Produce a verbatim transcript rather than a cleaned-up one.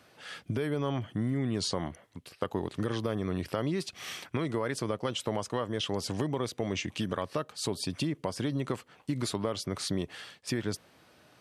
Дэвином Нюнисом. Вот такой вот гражданин у них там есть. Ну и говорится в докладе, что Москва вмешивалась в выборы с помощью кибератак, соцсетей, посредников и государственных СМИ. Свидетельство